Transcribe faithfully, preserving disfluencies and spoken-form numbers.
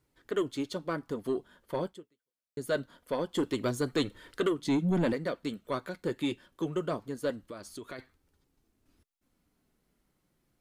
các đồng chí trong Ban Thường vụ, Phó Chủ tịch Nhân dân, Phó Chủ tịch Ban dân tỉnh, các đồng chí nguyên là lãnh đạo tỉnh qua các thời kỳ cùng đông đảo nhân dân và du khách.